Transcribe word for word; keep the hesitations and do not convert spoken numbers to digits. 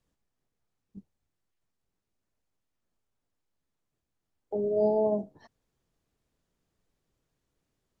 오,